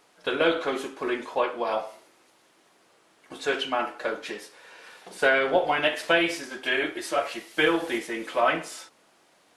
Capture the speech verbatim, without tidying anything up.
the locos were pulling quite well, a certain amount of coaches. So what my next phase is to do is to actually build these inclines